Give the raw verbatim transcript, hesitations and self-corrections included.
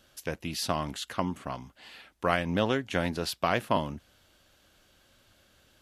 that these songs come from. Brian Miller joins us by phone.